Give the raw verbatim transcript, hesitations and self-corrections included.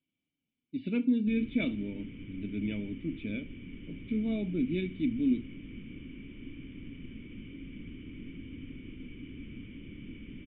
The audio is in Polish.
I srebrne zwierciadło, gdyby miało uczucie, odczuwałoby wielki ból.